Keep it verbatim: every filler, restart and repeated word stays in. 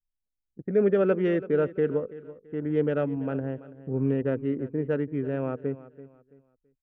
इसलिए मुझे मतलब ये तेरह स्टेट के लिए मेरा मन है घूमने का, कि इतनी सारी चीजें हैं वहाँ पे।